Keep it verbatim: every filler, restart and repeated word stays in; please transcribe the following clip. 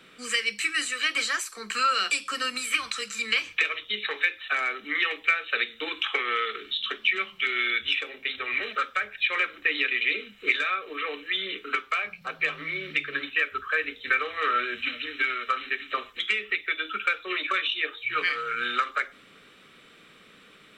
Vous avez pu mesurer déjà ce qu'on peut économiser, entre guillemets? Teravitis, en fait, a mis en place avec d'autres structures de différents pays dans le monde un pacte sur la bouteille allégée. Et là, aujourd'hui, le pacte a permis d'économiser à peu près l'équivalent d'une ville de vingt mille habitants. L'idée, c'est que de toute façon, il faut agir sur l'impact